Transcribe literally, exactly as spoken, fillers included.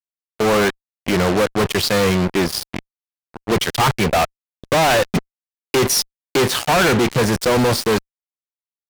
or, you know, what, what you're saying is what you're talking about. But it's it's harder because it's almost as